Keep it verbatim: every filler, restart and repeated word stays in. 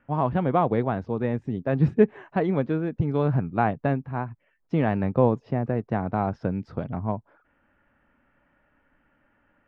我好像没办法委婉说这件事情，但就是他英文就是听说很烂，但他竟然能够现在在加拿大生存，然后